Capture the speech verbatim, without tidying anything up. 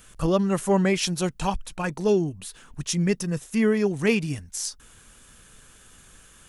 Columnar formations are topped by globes, which emit an ethereal radiance.